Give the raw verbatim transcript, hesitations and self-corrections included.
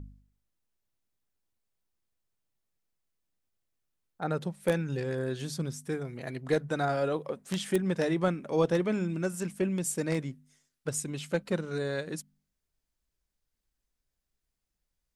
انا توب فان لجيسون ستيثم، يعني بجد انا لو مفيش فيلم تقريبا، هو تقريبا اللي منزل فيلم السنه دي بس مش فاكر آه، اسمه.